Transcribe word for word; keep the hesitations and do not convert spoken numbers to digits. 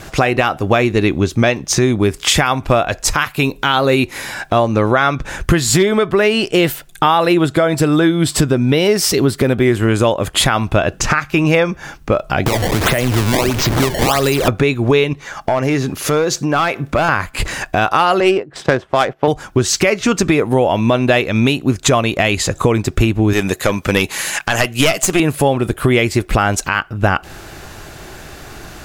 played out the way that it was meant to, with Ciampa attacking Ali on the ramp. Presumably, if Ali was going to lose to The Miz, it was going to be as a result of Ciampa attacking him, but I guess the change was made to give Ali a big win on his first night back. Uh, Ali, says Fightful, was scheduled to be at Raw on Monday and meet with Johnny Ace, according to people within the company, and had yet to be informed of the creative plans at that